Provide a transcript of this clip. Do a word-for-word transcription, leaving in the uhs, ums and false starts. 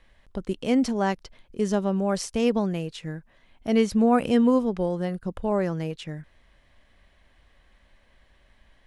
but the intellect is of a more stable nature and is more immovable than corporeal nature.